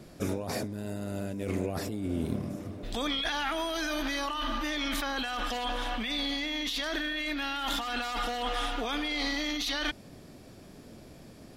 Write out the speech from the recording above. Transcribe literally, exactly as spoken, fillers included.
الرحمن الرحيم قل أعوذ برب الفلق من شر ما خلق ومن شر